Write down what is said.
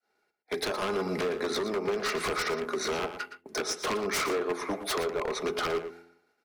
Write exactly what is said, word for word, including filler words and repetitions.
Hätte einem der gesunde Menschenverstand gesagt, dass tonnenschwere Flugzeuge aus Metall